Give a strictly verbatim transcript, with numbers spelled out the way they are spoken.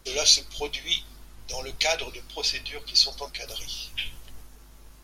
Cela se produit dans le cadre de procédures qui sont encadrées.